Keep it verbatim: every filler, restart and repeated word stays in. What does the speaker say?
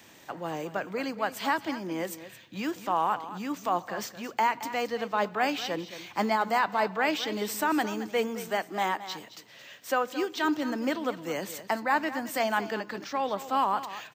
way, but really what's happening is you thought, you focused, you activated a vibration, and now that vibration is summoning things that match it. So if you jump in the middle of this, and rather than saying I'm going to control a thought,